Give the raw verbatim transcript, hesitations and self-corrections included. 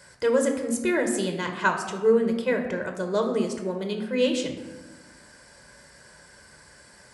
There was a conspiracy in that house to ruin the character of the loveliest woman in creation.